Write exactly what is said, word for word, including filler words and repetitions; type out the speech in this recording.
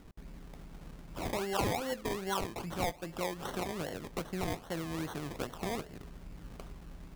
So why would they want to drop a gold standard with no clear reason for calling?